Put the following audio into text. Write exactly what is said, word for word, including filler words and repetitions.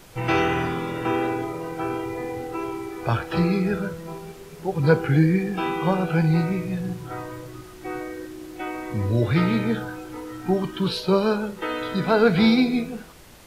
Partir pour ne plus revenir, mourir pour tous ceux qui veulent vivre.